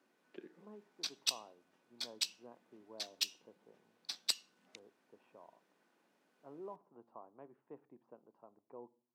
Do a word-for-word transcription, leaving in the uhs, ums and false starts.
Most of the time, you know exactly where he's putting the, the shot. A lot of the time, maybe fifty percent of the time, the goal